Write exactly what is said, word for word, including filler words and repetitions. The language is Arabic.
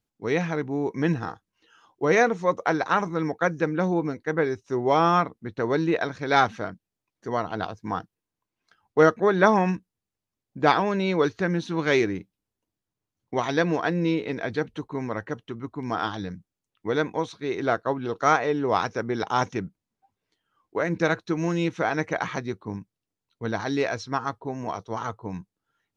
ويهرب منها، ويرفض العرض المقدم له من قبل الثوار بتولي الخلافة، ثوار على عثمان، ويقول لهم: دعوني والتمسوا غيري، واعلموا أني إن أجبتكم ركبت بكم ما أعلم، ولم أصغي إلى قول القائل وعتب العاتب، وإن تركتموني فأنا كأحدكم، ولعلي أسمعكم وأطوعكم،